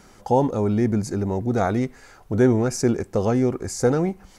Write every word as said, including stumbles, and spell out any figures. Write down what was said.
الارقام او الليبلز اللي موجوده عليه، وده بيمثل التغير السنوي.